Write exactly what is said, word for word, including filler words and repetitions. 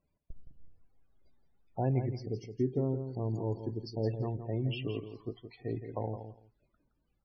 Einige Zeit später kam auch die Bezeichnung "Angel Food Cake" auf.